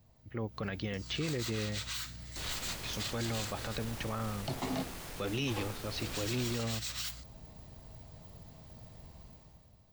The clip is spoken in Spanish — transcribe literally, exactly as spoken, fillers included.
ejemplo, con aquí en Chile, que, que son pueblos bastante mucho más pueblillos, así pueblillos